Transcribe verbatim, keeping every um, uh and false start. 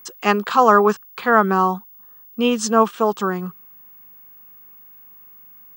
and color with caramel. Needs no filtering.